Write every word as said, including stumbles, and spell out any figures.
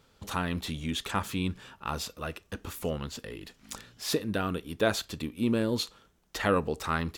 time to use caffeine as like a performance aid. Sitting down at your desk to do emails, terrible time